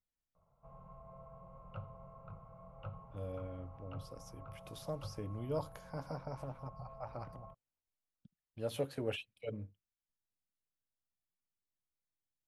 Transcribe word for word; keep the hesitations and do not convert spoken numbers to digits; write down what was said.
Euh, bon, ça c'est plutôt simple, c'est New York. Bien sûr que c'est Washington.